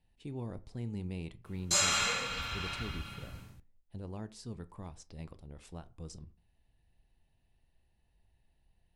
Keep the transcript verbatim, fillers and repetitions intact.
She wore a plainly made green dress with a toby frill, and a large silver cross dangled on her flat bosom.